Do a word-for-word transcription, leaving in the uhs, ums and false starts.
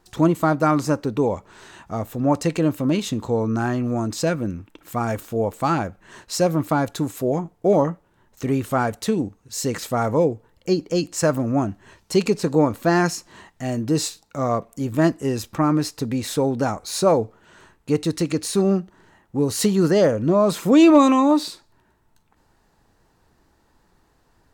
twenty-five dollars at the door. Uh, for more ticket information, call nine one seven, five four five, seven five two four or three five two, six five zero, eight eight seven one. Tickets are going fast, and this uh, event is promised to be sold out. So, get your tickets soon. We'll see you there. Nos fuimos.